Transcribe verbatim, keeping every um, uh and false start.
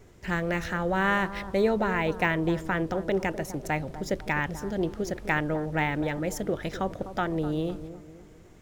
ทางนะคะว่านโยบายการรีฟันต้องเป็นการตัดสินใจของผู้จัดการซึ่งตอนนี้ผู้จัดการโรงแรมยังไม่สะดวกให้เข้าพบตอนนี้